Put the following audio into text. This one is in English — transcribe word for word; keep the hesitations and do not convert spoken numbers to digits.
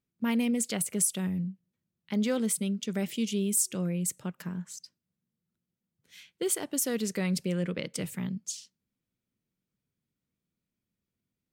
My name is Jessica Stone, and you're listening to Refugees Stories podcast. This episode is going to be a little bit different.